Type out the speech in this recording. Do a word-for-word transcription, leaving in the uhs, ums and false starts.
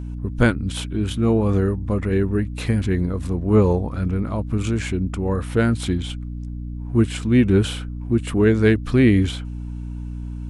Repentance is no other but a recanting of the will and an opposition to our fancies, which lead us which way they please.